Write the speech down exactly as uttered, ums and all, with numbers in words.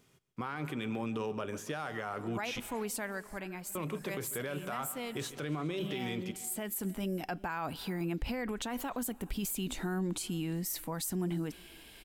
ma anche nel mondo Balenciaga, Gucci. Right before we started recording, I sono tutte queste realtà estremamente identiche. Said something about hearing impaired, which I thought was like the P C term to use for someone who is